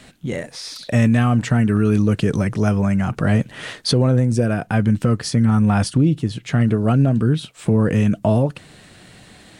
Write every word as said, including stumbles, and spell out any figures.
Yes. And now I'm trying to really look at like leveling up, right? So one of the things that I, I've been focusing on last week is trying to run numbers for an all